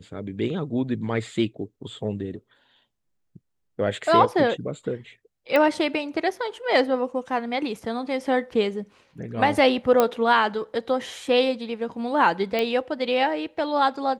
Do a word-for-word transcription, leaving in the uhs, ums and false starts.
sabe? Bem agudo e mais seco o som dele. Eu acho que você ia Nossa, curtir bastante. eu achei bem interessante mesmo. Eu vou colocar na minha lista, eu não tenho certeza. Mas Legal. aí, por outro lado, eu tô cheia de livro acumulado. E daí eu poderia ir pelo lado lá